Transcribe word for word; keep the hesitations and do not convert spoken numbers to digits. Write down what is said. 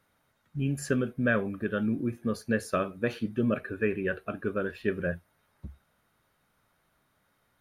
Ni'n symud mewn gyda nhw wythnos nesaf, felly dyma'r cyfeiriad ar gyfer y llyfrau.